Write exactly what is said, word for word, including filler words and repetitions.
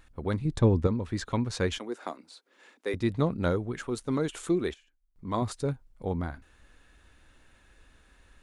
But when he told them of his conversation with Hans, they did not know which was the most foolish, master or man.